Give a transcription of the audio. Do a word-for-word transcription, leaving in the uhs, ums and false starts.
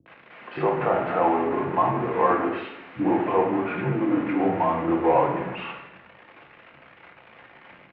Sometimes, however, manga artists will publish individual manga volumes.